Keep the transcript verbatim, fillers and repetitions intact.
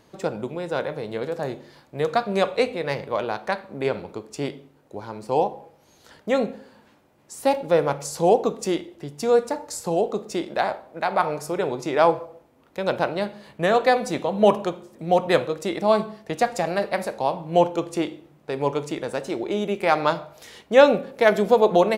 Chuẩn đúng bây giờ em phải nhớ cho thầy, nếu các nghiệp x này này gọi là các điểm cực trị của hàm số. Nhưng xét về mặt số cực trị thì chưa chắc số cực trị đã đã bằng số điểm cực trị đâu. Các em cẩn thận nhé. Nếu các em chỉ có một cực một điểm cực trị thôi thì chắc chắn là em sẽ có một cực trị. Tại một cực trị là giá trị của y đi kèm mà. Nhưng các em trùng phương bậc bốn này